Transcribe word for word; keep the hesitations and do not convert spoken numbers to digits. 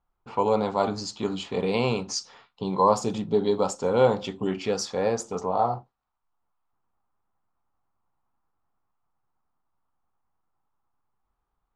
falou, né, vários estilos diferentes, quem gosta de beber bastante, curtir as festas lá.